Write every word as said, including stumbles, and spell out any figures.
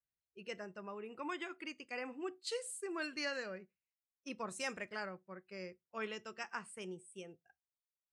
y que tanto Maurín como yo criticaremos muchísimo el día de hoy. Y por siempre, claro, porque hoy le toca a Cenicienta.